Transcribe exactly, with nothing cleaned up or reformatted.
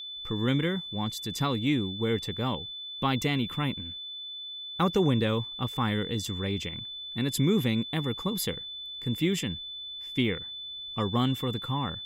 Perimeter wants to tell you where to go, by Danny Crichton. Out the window, a fire is raging, and it's moving ever closer. Confusion, fear, a run for the car.